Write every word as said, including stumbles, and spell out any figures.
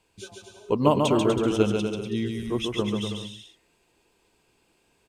but not to represent new frustrums.